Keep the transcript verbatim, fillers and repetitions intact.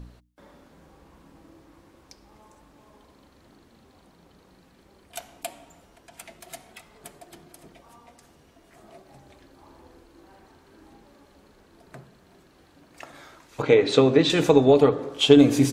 Okay, so this is for the water chilling system.